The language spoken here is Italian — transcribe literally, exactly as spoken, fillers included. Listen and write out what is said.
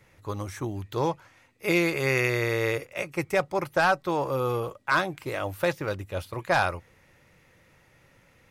conosciuto e, e che ti ha portato eh, anche a un festival di Castrocaro.